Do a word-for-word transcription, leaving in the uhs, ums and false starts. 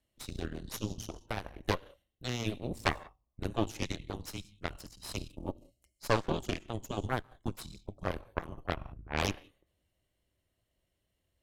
新的人事物所带来的，你无法能够取点东西让自己幸福。少多嘴，动作慢，不急不快，缓缓来。